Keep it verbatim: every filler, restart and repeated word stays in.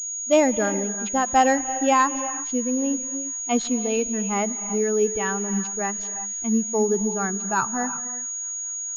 "There, darling, is that better?" he asked, soothingly, as she laid her head wearily down on his breast, and he folded his arms about her.